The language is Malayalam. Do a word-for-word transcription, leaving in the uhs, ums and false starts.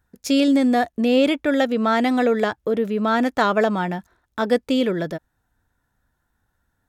ച്ചിയിൽ നിന്ന് നേരിട്ടുള്ള വിമാനങ്ങളുള്ള ഒരു വിമാനത്താവളമാണ് അഗത്തിയിലുള്ളത്.